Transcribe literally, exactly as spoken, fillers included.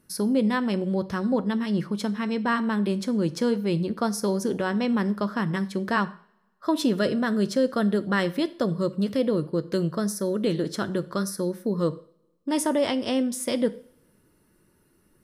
Số miền Nam ngày mùng một tháng một năm hai nghìn không trăm hai mươi ba mang đến cho người chơi về những con số dự đoán may mắn có khả năng trúng cao. Không chỉ vậy mà người chơi còn được bài viết tổng hợp những thay đổi của từng con số để lựa chọn được con số phù hợp. Ngay sau đây anh em sẽ được